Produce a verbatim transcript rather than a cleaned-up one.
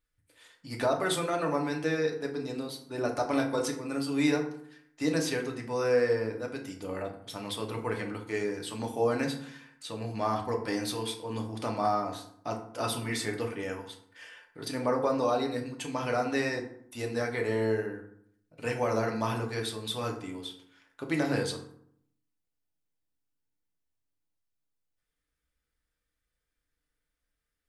Y que cada persona normalmente, dependiendo de la etapa en la cual se encuentra en su vida, tiene cierto tipo de, de apetito, ¿verdad? O sea, nosotros, por ejemplo, que somos jóvenes, somos más propensos o nos gusta más a- a asumir ciertos riesgos. Pero sin embargo, cuando alguien es mucho más grande, tiende a querer resguardar más lo que son sus activos. ¿Qué opinas de eso?